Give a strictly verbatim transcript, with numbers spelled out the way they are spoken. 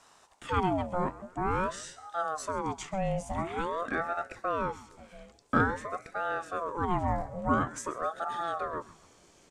Patting the brush into some of the trees that are hanging over the cliff, over the cliff and whatever rocks that we can handle.